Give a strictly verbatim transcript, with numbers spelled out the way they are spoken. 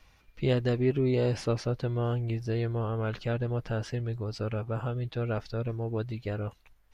بیادبی روی احساسات ما، انگیزه ما، عملکرد ما تاثیر می گذارد و همینطور رفتار ما با دیگران.